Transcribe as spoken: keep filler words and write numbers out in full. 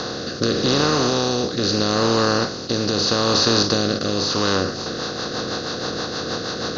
The inner wall is narrower in the southeast than elsewhere.